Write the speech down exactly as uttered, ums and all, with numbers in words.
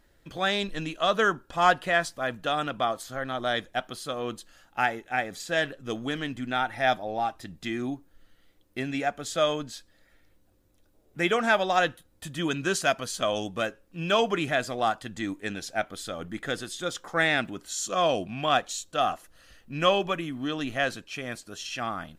Playing in the other podcast I've done about Saturday Night Live episodes, I, I have said the women do not have a lot to do in the episodes. They don't have a lot to do in this episode, but nobody has a lot to do in this episode because it's just crammed with so much stuff. Nobody really has a chance to shine.